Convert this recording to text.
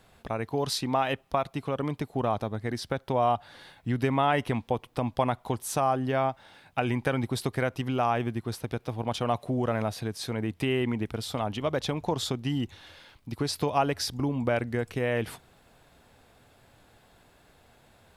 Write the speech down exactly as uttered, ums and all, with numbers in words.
comprare corsi, ma è particolarmente curata perché rispetto a Udemy, che è un po' tutta un po' una cozzaglia, all'interno di questo Creative Live, di questa piattaforma, c'è una cura nella selezione dei temi, dei personaggi. Vabbè, c'è un corso di, di questo Alex Blumberg che è il